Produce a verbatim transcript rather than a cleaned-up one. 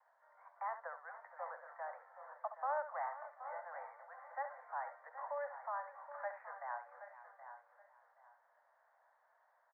and the root fillet study, a bar graph is generated which specifies the corresponding pressure value.